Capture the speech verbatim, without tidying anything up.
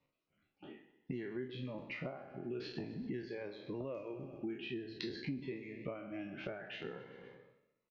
The original track listing is as below, which is discontinued by manufacturer.